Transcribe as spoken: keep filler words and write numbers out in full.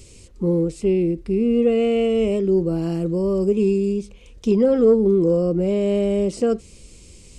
Mosikire lubar bogris, kinolongo mesok.